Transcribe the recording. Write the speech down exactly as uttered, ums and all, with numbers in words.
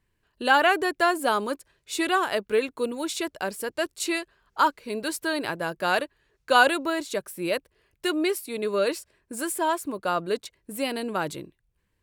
لارا دتہ زامٕژ شُراہ اپریل کُنوُہ شیتھ ارستتھ چھِ اکھ ہندوستٲنۍ اداکارہ، کارٕبٲرۍ شخصیت تہٕ مِس یونیورس زٕ ساس مُقابلٕچ زینن واجٮ۪ن۔